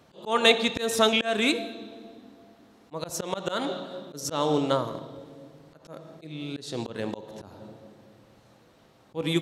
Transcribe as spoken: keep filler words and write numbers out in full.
कोणे कितें सांगल्यारी म्हाका समाधान जावं ना. आतां इल्लेशें बरें बघता. For you